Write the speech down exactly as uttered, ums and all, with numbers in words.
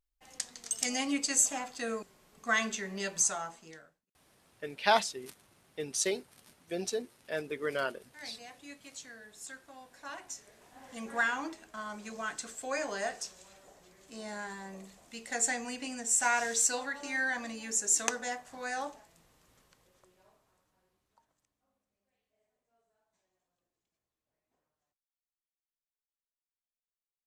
And then you just have to grind your nibs off here. And Cassie in Saint Vincent and the Grenadines. All right, after you get your circle cut and ground, um, you want to foil it. And because I'm leaving the solder silver here, I'm going to use a silverback foil.